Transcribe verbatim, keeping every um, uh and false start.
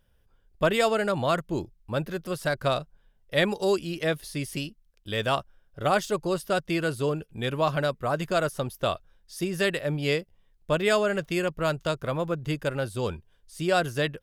పర్యావరణ మార్పు మంత్రిత్వ శాఖ ఎంఒఇఎఫ్ సిసి లేదా రాష్ట్ర కోస్తా తీర జోన్ నిర్వహణ ప్రాధికార సంస్థ సిజెడ్ఎంఎ, పర్యావరణ తీరప్రాంత క్రమబద్ధీకరణ జోన్ సిఆర్జెడ్